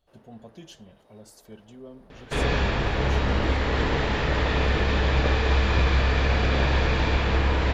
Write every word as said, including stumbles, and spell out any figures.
dyplomatycznie, ale stwierdziłem, że chcę...